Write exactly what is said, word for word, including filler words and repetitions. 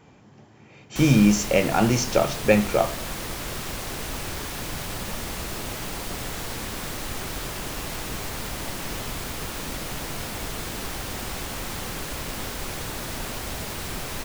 He is an undischarged bankrupt.